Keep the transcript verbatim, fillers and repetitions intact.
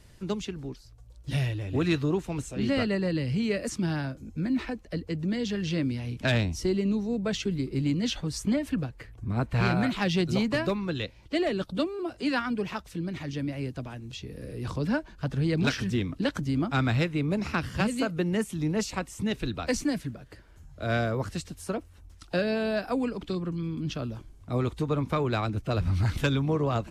عندهمش البورصه. لا لا لا واللي ظروفهم صعيبه. لا لا لا لا هي اسمها منحه الادماج الجامعي. سي لي نوفو باشولي اللي نجحوا السنه في الباك. معناتها هي منحه جديده. القدم لا لا لا القدم اذا عنده الحق في المنحه الجامعيه طبعا باش ياخذها خاطر هي مش القديمه. القديمه اما هذه منحه خاصه بالناس اللي نجحت السنه في الباك. السنه في الباك. آه وقتاش تتصرف؟ آه اول اكتوبر ان شاء الله. اول اكتوبر مفوله عند الطلبه معناتها الامور واضحه.